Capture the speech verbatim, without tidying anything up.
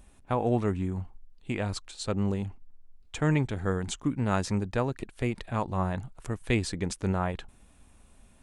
"How old are you?" he asked suddenly, turning to her and scrutinizing the delicate faint outline of her face against the night.